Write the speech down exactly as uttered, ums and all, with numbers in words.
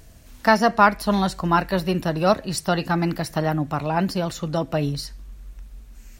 Cas a part són les comarques d'interior històricament castellanoparlants i el sud del país.